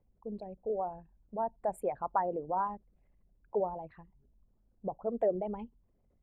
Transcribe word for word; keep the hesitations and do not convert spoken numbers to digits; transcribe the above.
คุณจอยกลัวว่าจะเสียเขาไปหรือว่ากลัวอะไรคะบอกเพิ่มเติมได้ไหม